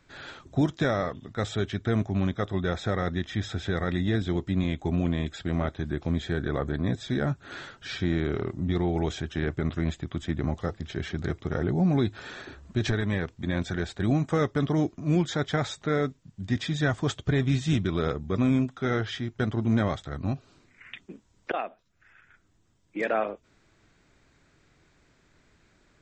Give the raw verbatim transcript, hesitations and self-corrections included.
Curtea, ca să cităm comunicatul de aseară, a decis să se ralieze opiniei comune exprimate de Comisia de la Veneția și Biroul O S C E pentru Instituții Democratice și Drepturi ale Omului. P C R M, bineînțeles, triumfă. Pentru mulți această decizie a fost previzibilă, bănuim că și pentru dumneavoastră, nu? Da. Era